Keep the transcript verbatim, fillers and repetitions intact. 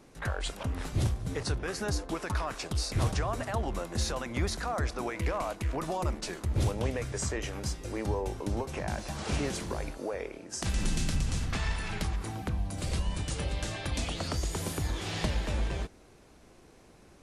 cars in them. It's a business with a conscience. How John Edelman is selling used cars the way God would want him to. When we make decisions, we will look at his right ways.